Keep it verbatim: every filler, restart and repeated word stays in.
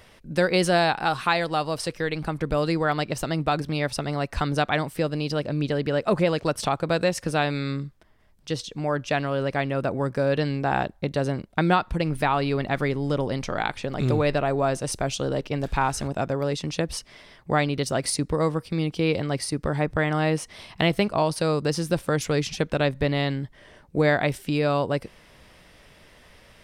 there is a, a higher level of security and comfortability where I'm like, if something bugs me or if something like comes up, I don't feel the need to like immediately be like, okay, like let's talk about this, because I'm just more generally like, I know that we're good and that it doesn't, I'm not putting value in every little interaction like mm. the way that I was, especially like in the past and with other relationships where I needed to like super over communicate and like super hyper analyze. And I think also this is the first relationship that I've been in where I feel like